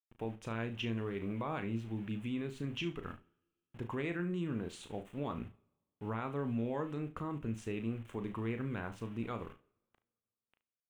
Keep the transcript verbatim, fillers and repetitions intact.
peptide-generating bodies will be Venus and Jupiter. The greater nearness of one, rather more than compensating for the greater mass of the other.